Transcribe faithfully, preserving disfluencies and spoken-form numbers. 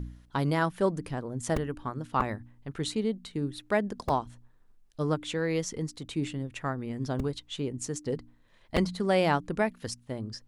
I now filled the kettle and set it upon the fire, and proceeded to spread the cloth, a luxurious institution of Charmian's on which she insisted, and to lay out the breakfast things.